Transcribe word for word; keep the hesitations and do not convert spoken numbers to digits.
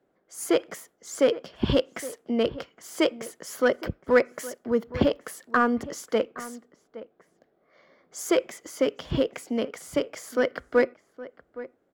Six sick hicks nick six slick bricks with picks and sticks. Six sick hicks nick six slick bricks